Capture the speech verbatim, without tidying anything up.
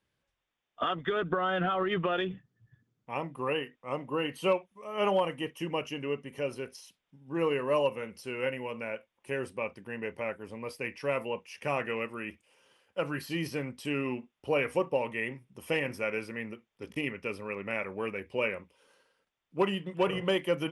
I'm good, Brian. How are you, buddy? I'm great. I'm great. So I don't want to get too much into it because it's really irrelevant to anyone that cares about the Green Bay Packers unless they travel up to Chicago every every season to play a football game. The fans, that is. I mean, the, the team, it doesn't really matter where they play them. What do you what do you make of the